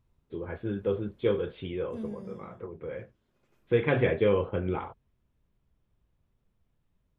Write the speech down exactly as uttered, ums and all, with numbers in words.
组还是都是旧的七楼什么的嘛，嗯、对不对？所以看起来就很老。